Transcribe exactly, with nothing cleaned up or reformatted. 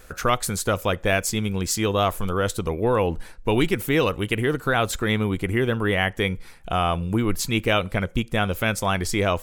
trucks and stuff like that, seemingly sealed off from the rest of the world, but we could feel it. We could hear the crowd screaming. We could hear them reacting. Um, we would sneak out and kind of peek down the fence line to see how